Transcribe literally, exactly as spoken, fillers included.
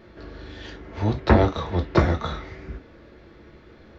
Вот так, вот так.